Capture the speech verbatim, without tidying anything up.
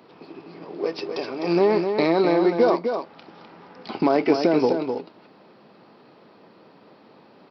Wedge it down in there, and there we go. Mic assembled.